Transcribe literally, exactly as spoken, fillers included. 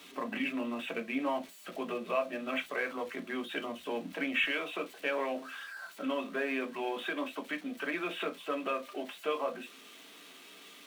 približno na sredino, tako da zadnji naš predlog je bil sedemsto triinšestdeset evrov, no zdaj je bilo sedemsto petintrideset, sem da od tega